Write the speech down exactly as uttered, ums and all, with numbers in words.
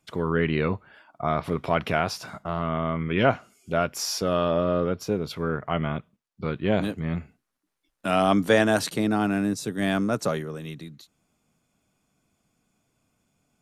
underscore radio uh, for the podcast. Um, but yeah, that's uh, that's it. That's where I'm at. But yeah, yep. man. Um, Van S K nine on Instagram. That's all you really need to